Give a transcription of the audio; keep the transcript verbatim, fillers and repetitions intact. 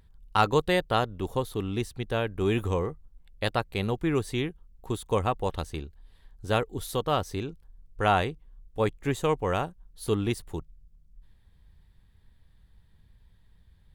আগতে তাত দুশ চল্লিশ মিটাৰ দৈৰ্ঘ্যৰ এটা কেনপি ৰছীৰ খোজ কঢ়া পথ আছিল, যাৰ উচ্চতা আছিল প্ৰায় পঁয়ত্ৰিশৰ পৰা চল্লিশ ফুট।